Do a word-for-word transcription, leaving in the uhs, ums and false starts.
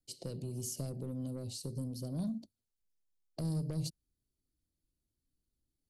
işte bilgisayar bölümüne başladığım zaman. Ee, baş...